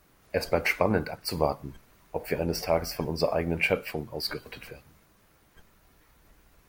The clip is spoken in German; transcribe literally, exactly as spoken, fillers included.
Es bleibt spannend abzuwarten, ob wir eines Tages von unserer eigenen Schöpfung ausgerottet werden.